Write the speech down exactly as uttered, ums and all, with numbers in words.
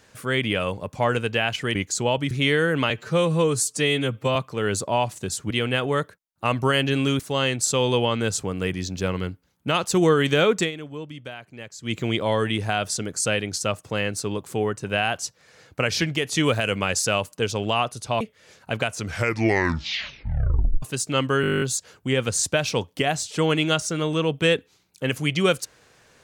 Radio, a part of the Dash Radio Week. So I'll be here, and my co-host Dana Buckler is off this video network. I'm Brandon Liu, flying solo on this one, ladies and gentlemen. Not to worry, though. Dana will be back next week, and we already have some exciting stuff planned, so look forward to that. But I shouldn't get too ahead of myself. There's a lot to talk. I've got some headlines. Office numbers. We have a special guest joining us in a little bit. And if we do have... T-